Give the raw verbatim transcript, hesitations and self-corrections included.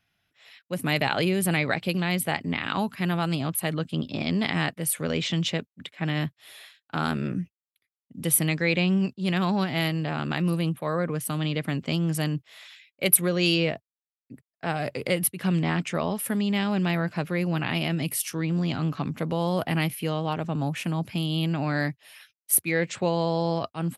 with my values. And I recognize that now, kind of on the outside looking in at this relationship kind of um disintegrating, you know, and um, I'm moving forward with so many different things. And it's really uh, it's become natural for me now in my recovery when I am extremely uncomfortable and I feel a lot of emotional pain or spiritual un-